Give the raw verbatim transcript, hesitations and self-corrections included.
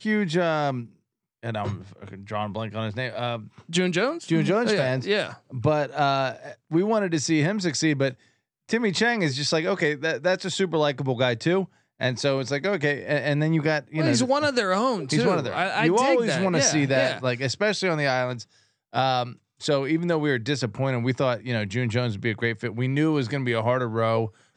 huge, um, and I'm drawing blank on his name. Uh, June Jones. June Jones oh, yeah, fans. Yeah. But uh, we wanted to see him succeed. But Timmy Chang is just like, okay, that that's a super likable guy too. And so it's like, okay, and, and then you got, you well, know, he's one of their own too. He's one of their. I, I you always want to yeah, see that, yeah. like especially on the islands. Um, so even though we were disappointed, we thought, you know, June Jones would be a great fit. We knew it was going to be a harder row